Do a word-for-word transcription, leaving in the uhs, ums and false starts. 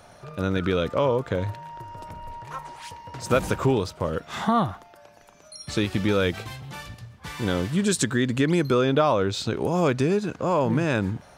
And then they'd be like, oh, okay. So that's the coolest part. Huh. So you could be like, you know, you just agreed to give me a billion dollars. Like, whoa, I did? Oh, man.